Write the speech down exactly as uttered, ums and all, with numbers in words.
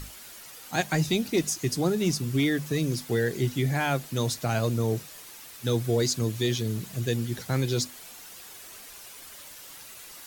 I, I think it's it's one of these weird things where if you have no style, no no voice, no vision, and then you kind of just